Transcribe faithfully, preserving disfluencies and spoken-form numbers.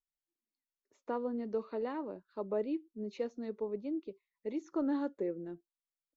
Ставлення до халяви, хабарів, нечесної поведінки різко негативне.